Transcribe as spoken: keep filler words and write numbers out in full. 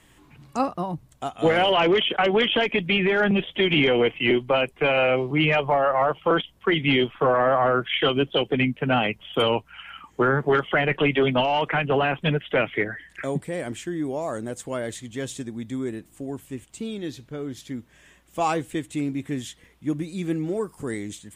Uh-oh. Uh-oh. Well, I wish I wish I could be there in the studio with you, but uh, we have our, our first preview for our, our show that's opening tonight. So we're we're frantically doing all kinds of last-minute stuff here. Okay, I'm sure you are, and that's why I suggested that we do it at four fifteen as opposed to five fifteen, because you'll be even more crazed at